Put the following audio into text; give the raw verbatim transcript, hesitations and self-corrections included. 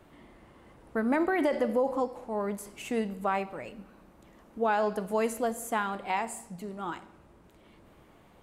Remember that the vocal cords should vibrate, while the voiceless sound S do not.